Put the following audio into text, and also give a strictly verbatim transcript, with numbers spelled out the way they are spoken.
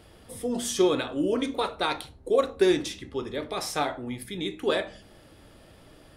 Funciona. O único ataque cortante que poderia passar o infinito é